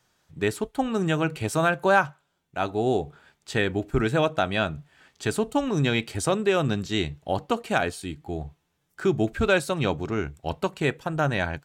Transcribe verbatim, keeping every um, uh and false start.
내 소통 능력을 개선할 거야 라고 제 목표를 세웠다면 제 소통 능력이 개선되었는지 어떻게 알 수 있고 그 목표 달성 여부를 어떻게 판단해야 할까요?